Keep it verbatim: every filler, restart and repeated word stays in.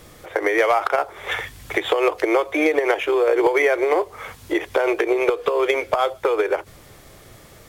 media baja, que son los que no tienen ayuda del gobierno y están teniendo todo el impacto de las